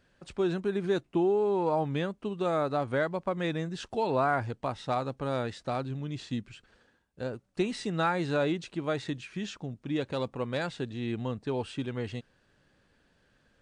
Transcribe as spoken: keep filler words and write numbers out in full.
Por exemplo, ele vetou aumento da, da verba para merenda escolar repassada para estados e municípios. É, tem sinais aí de que vai ser difícil cumprir aquela promessa de manter o auxílio emergencial?